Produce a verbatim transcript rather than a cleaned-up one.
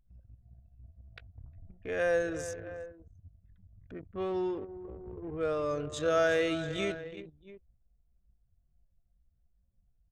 Because people will enjoy you